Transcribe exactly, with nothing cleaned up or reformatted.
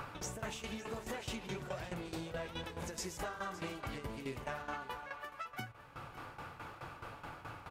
Strašidílko, strašidílko Emílek, chce si s vámi děti hrát.